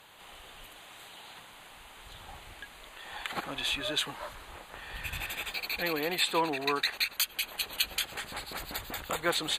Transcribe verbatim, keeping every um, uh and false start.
I'll just use this one. Anyway, any stone will work. I've got some